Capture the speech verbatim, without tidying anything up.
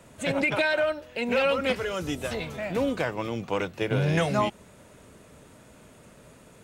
Se indicaron... indicaron no, una que... preguntita. Sí. Nunca con un portero de... No.